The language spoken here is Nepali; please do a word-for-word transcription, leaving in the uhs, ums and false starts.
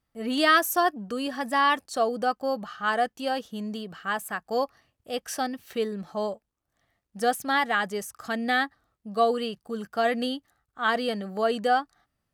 रियासत दुई हजार चौधको भारतीय हिन्दी भाषाको एक्सन फिल्म हो जसमा राजेश खन्ना, गौरी कुलकर्णी, आर्यन वैद